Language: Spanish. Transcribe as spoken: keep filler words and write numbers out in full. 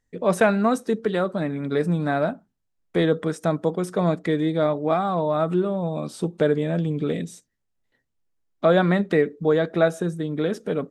O sea, no estoy peleado con el inglés ni nada, pero pues tampoco es como que diga, wow, hablo súper bien el inglés. Obviamente voy a clases de inglés, pero